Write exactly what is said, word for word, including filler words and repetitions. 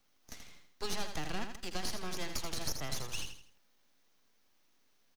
Puja al terrat i baixa amb els llençols estesos.